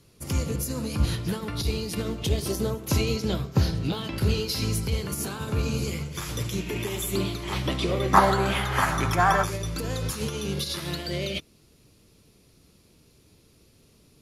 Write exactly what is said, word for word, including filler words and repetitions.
Give it to me. No jeans, no dresses, no tees, no. My queen, she's in a sorry. They keep it busy, like you're a lily. You gotta rip the team, shawty.